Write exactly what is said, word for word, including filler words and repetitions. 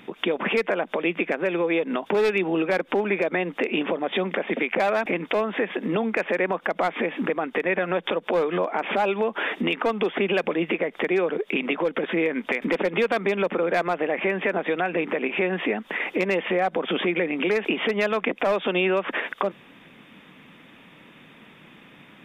que objeta las políticas del gobierno puede divulgar públicamente información clasificada, entonces nunca seremos capaces de mantener a nuestro pueblo a salvo ni conducir la política exterior, indicó el presidente. Defendió también los programas de la Agencia Nacional de Inteligencia, N S A por su sigla en inglés, y señaló que Estados Unidos con